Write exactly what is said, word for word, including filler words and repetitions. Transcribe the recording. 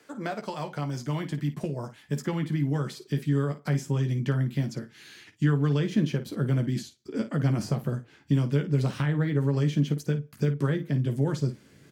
medical outcome is going to be poor. It's going to be worse if you're isolating during cancer. Your relationships are going to be are going to suffer. You know, there, there's a high rate of relationships that that break and divorces.